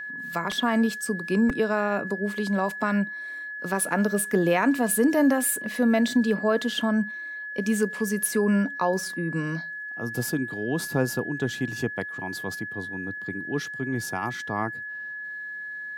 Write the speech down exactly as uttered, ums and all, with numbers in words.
wahrscheinlich zu Beginn ihrer beruflichen Laufbahn was anderes gelernt. Was sind denn das für Menschen, die heute schon diese Positionen ausüben? Also das sind großteils sehr unterschiedliche Backgrounds, was die Personen mitbringen. Ursprünglich sehr stark